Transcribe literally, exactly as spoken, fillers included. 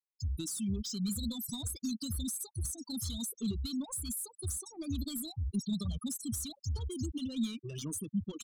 Dessus, chez Maison d'Enfance, ils te font cent pour cent confiance et le paiement, c'est cent pour cent à la livraison. Et sont dans la construction, pas de double loyer. L'agence la plus proche.